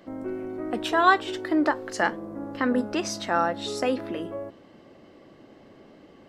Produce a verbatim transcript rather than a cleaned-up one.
A charged conductor can be discharged safely.